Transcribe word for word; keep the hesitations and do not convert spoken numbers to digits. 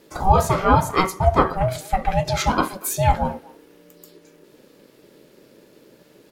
Große Haus als Unterkunft für britische Offiziere.